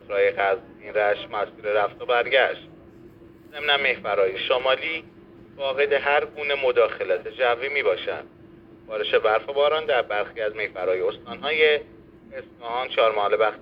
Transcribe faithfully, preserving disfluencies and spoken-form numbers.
راه قزوین رشت مسیر رفت و برگشت. ضمن محورهای شمالی فاقد هر گونه مداخلت جوی می باشند. بارش برف و باران در برخی از محورهای استانهای اصفهان، چهارمحال، بخت